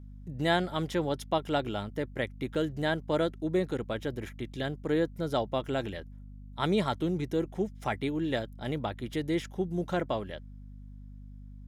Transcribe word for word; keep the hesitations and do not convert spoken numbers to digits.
ज्ञान आमचें वचपाक लागलां तें प्रॅक्टिकल ज्ञान परत उबें करपाच्या दृश्टींतल्यान प्रयत्न जावपाक लागल्यात. आमी हातूंत भितर खूब फाटीं उरल्यात आनी बाकीचे देश खूब मुखार पावल्यात.